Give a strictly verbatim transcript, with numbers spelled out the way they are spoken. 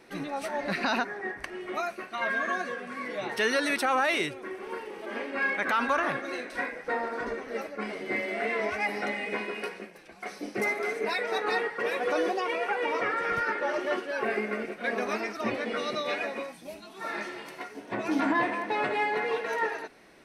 जल्दी जल्दी बिछा भाई, मैं काम कर रहा है।